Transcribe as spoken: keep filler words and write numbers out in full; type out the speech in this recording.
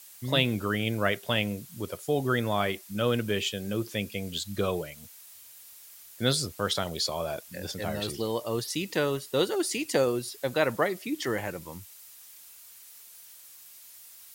playing green, right? Playing with a full green light, no inhibition, no thinking, just going. And this is the first time we saw that this entire and those season. Little Ositos, those Ositos have got a bright future ahead of them.